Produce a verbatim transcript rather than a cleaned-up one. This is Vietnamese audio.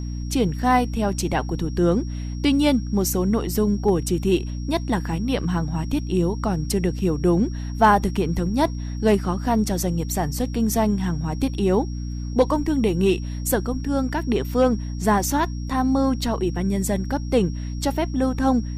triển khai theo chỉ đạo của Thủ tướng. Tuy nhiên, một số nội dung của chỉ thị, nhất là khái niệm hàng hóa thiết yếu còn chưa được hiểu đúng và thực hiện thống nhất, gây khó khăn cho doanh nghiệp sản xuất kinh doanh hàng hóa thiết yếu. Bộ Công Thương đề nghị Sở Công Thương các địa phương rà soát, tham mưu cho Ủy ban Nhân dân cấp tỉnh cho phép lưu thông